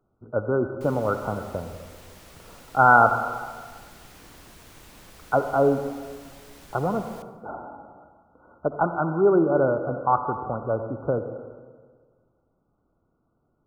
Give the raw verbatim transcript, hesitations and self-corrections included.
a very similar kind of thing. Uh, I, I, I want to, like, I'm, I'm really at a, an awkward point, guys, because